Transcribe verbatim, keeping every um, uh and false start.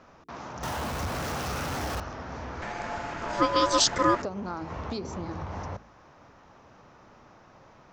Ты видишь круто на песня.